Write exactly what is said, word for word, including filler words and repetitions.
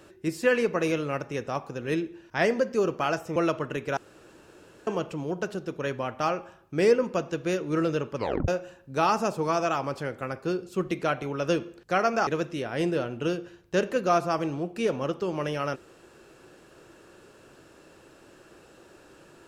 இஸ்ரேலிய படைகள் நடத்திய தாக்குதலில் ஐம்பத்தி ஒரு பாலஸ்தீன் கொல்லப்பட்டிருக்கிறார் மற்றும் ஊட்டச்சத்து குறைபாட்டால் மேலும் பத்து பேர் உயிரிழந்திருப்பதாக காசா சுகாதார அமைச்சக கணக்கு சுட்டிக்காட்டியுள்ளது. கடந்த இருபத்தி ஐந்து அன்று தெற்கு காசாவின் முக்கிய மருத்துவமனையான